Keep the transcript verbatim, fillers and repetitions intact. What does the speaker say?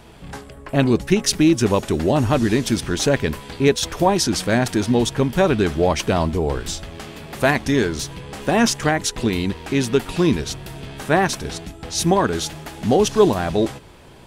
And with peak speeds of up to one hundred inches per second, it's twice as fast as most competitive washdown doors. Fact is, Fastrax Clean is the cleanest, fastest, smartest, most reliable,